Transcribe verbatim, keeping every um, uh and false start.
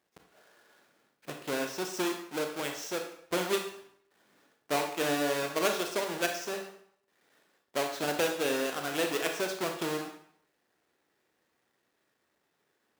Donc, euh, ça, c'est le point sept point huit. Donc, euh, voilà la gestion des accès. Donc, ce qu'on appelle de, en anglais des access control.